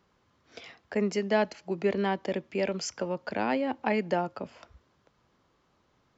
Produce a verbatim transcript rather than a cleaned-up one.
кандидат в губернаторы пермского края айдаков